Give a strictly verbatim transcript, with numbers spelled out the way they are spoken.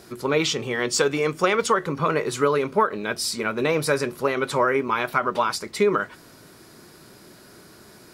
inflammation here. And so the inflammatory component is really important. That's, you know, the name says inflammatory myofibroblastic tumor.